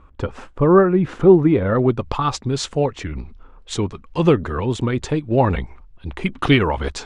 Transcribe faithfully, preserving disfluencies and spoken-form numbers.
to thoroughly fill the air with the past misfortune, so that other girls may take warning and keep clear of it.